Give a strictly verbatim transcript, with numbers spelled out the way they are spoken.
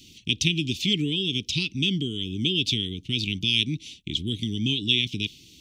attended the funeral of a top member of the military with President Biden. He's working remotely after that